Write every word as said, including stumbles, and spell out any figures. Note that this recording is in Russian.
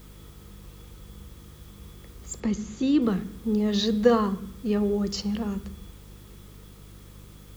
спасибо не ожидал я очень рад